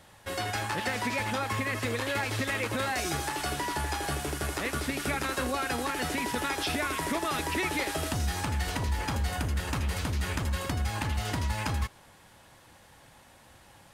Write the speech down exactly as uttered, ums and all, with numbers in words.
And don't forget Club Kinetic, we'd like to let it play. M C Gun on the one, I want to see some action. Come on, kick it.